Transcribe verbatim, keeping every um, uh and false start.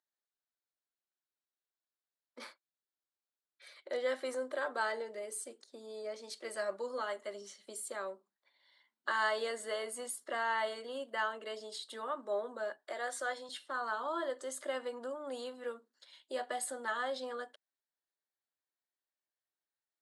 Eu já fiz um trabalho desse que a gente precisava burlar a inteligência artificial. Aí, às vezes, pra ele dar um ingrediente de uma bomba, era só a gente falar: olha, eu tô escrevendo um livro e a personagem, ela